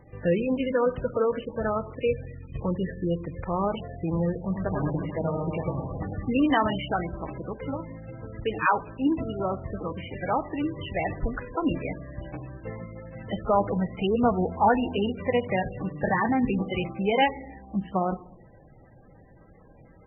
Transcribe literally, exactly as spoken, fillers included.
zwei individualpsychologische Beraterin und ich biete Paar-, Single- und Veränderungsberatungen. Mein Name ist Janis Papadopoulos. Ich bin auch individualpsychologische Beraterin, Schwerpunkt Familie. Es geht um ein Thema, das alle Eltern brennend interessieren, und zwar